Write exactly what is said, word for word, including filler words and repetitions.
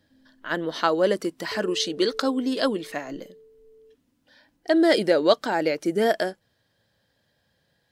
عن محاولة التحرش بالقول أو الفعل. أما إذا وقع الاعتداء